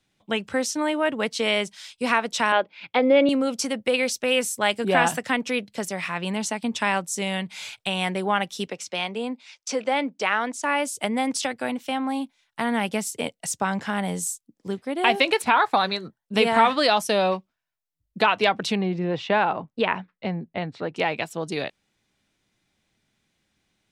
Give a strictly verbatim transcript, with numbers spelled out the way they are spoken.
like personally would, which is you have a child and then you move to the bigger space like across yeah. the country because they're having their second child soon and they want to keep expanding, to then downsize and then start going to family. I don't know. I guess it, SpawnCon is lucrative. I think it's powerful. I mean, they yeah. probably also got the opportunity to do the show. Yeah. And, and it's like, yeah, I guess we'll do it.